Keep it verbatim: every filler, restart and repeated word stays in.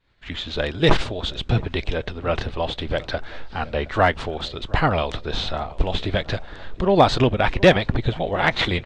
produces a lift force that's perpendicular to the relative velocity vector and a drag force that's parallel to this uh, velocity vector. But all that's a little bit academic, because what we're actually